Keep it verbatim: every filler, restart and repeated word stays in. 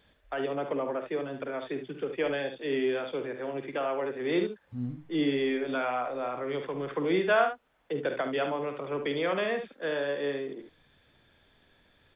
haya una colaboración entre las instituciones y la Asociación Unificada de Guardia Civil, mm. y la, la reunión fue muy fluida, intercambiamos nuestras opiniones, eh,